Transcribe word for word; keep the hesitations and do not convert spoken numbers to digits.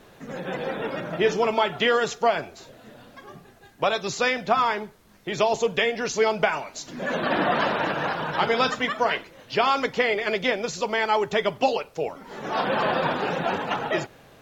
He is one of my dearest friends. But at the same time, he's also dangerously unbalanced. I mean, let's be frank. John McCain, and again, this is a man I would take a bullet for. Is